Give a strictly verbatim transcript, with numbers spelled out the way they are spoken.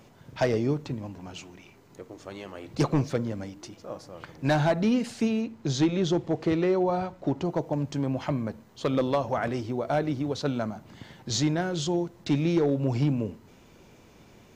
haya yote ni mambo mazuri ya kumfanyia maiti, ya kumfanyia maiti. Sawa sawa. Na hadithi zilizopokelewa kutoka kwa Mtume Muhammad sallallahu alayhi wa alihi wasallama zinazotilia umuhimu